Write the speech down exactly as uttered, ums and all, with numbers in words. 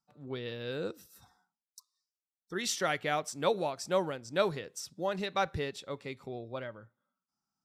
with three strikeouts, no walks, no runs, no hits, one hit by pitch. Okay, cool, whatever.